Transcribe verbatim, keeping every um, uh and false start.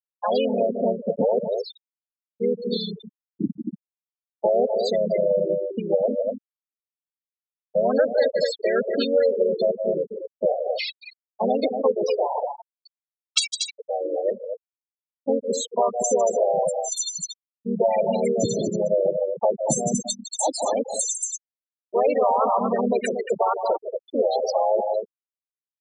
Hay muchos otros one of the spare keywords is I'm going to put this out. Put the spark plug do that that's right. Later on, I'm going to make a box of the two outside.